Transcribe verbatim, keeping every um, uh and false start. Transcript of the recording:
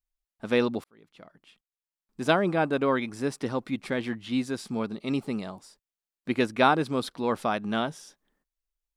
available free of charge. Desiring God dot org exists to help you treasure Jesus more than anything else, because God is most glorified in us